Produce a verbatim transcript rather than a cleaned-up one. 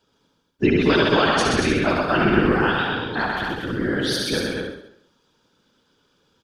The political activity of Underground after the premiere is good.